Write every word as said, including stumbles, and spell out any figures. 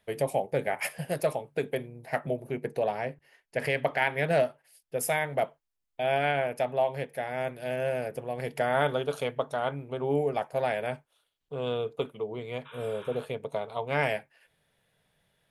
เฮ้ยเจ้าของตึกอะเจ้าของตึกเป็นหักมุมคือเป็นตัวร้ายจะเคลมประกันงั้นเถอะจะสร้างแบบอ่าจำลองเหตุการณ์เออจำลองเหตุการณ์แล้วจะเคลมประกันไม่รู้หลักเท่าไหร่นะเออตึกหรูอย่างเงี้ยเออก็จะเคลมประกันเอาง่ายอะ